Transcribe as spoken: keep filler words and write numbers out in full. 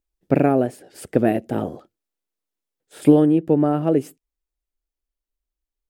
Prales vzkvétal. Sloni pomáhali